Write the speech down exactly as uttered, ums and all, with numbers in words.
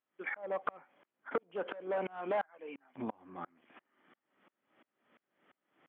الحلقة حجة لنا لا علينا. اللهم آمين.